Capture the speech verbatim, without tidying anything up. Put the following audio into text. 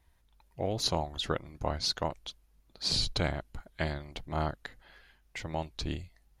All songs written by Scott Stapp and Mark Tremonti.